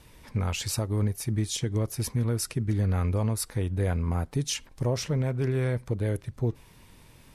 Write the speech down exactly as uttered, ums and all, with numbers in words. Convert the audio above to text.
Naši sagovornici biće Goce Smilevski, Biljana Andonovska i Dejan Matić. Prošle nedelje po deveti put